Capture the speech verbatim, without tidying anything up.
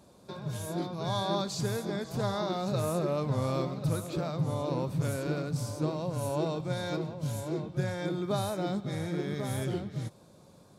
عاشق تمام تو کماف صابر دل برمی